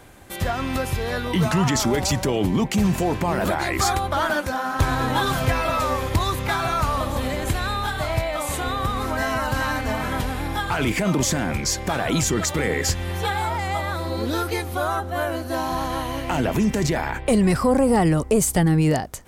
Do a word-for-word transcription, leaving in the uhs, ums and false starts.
Incluye su éxito Looking for Paradise. Alejandro Sanz, Paraíso Express. A la venta ya. El mejor regalo esta Navidad.